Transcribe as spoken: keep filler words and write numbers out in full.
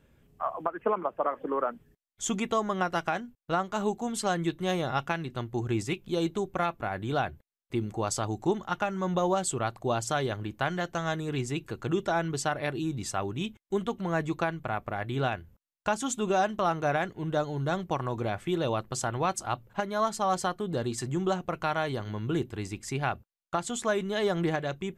umat Islam lah secara keseluruhan. Sugito mengatakan, langkah hukum selanjutnya yang akan ditempuh Rizik yaitu pra-peradilan. Tim kuasa hukum akan membawa surat kuasa yang ditandatangani Rizik ke Kedutaan Besar R I di Saudi untuk mengajukan pra-peradilan. Kasus dugaan pelanggaran Undang-Undang Pornografi lewat pesan WhatsApp hanyalah salah satu dari sejumlah perkara yang membelit Rizik Syihab. Kasus lainnya yang dihadapi